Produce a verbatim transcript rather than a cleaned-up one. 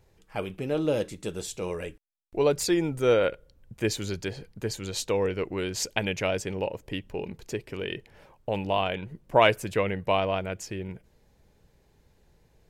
how he'd been alerted to the story. Well, I'd seen that this was a this was a story that was energising a lot of people, and particularly online. Prior to joining Byline, I'd seen